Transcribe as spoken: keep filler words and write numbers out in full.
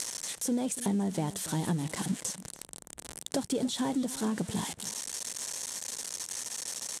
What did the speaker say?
Zunächst einmal wertfrei anerkannt. Doch die entscheidende Frage bleibt: